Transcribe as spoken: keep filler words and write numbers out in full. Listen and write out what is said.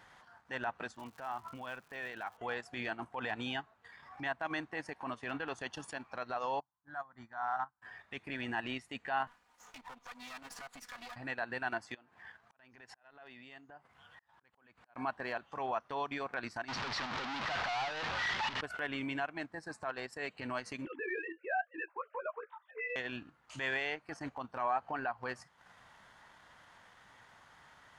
de la presunta muerte de la juez Viviana Polianía. Inmediatamente se conocieron de los hechos, se trasladó la brigada de criminalística en compañía de nuestra Fiscalía General de la Nación para ingresar a la vivienda, recolectar material probatorio, realizar inspección técnica al cadáver y pues preliminarmente se establece de que no hay signos de violencia en el cuerpo de la juez. El bebé que se encontraba con la juez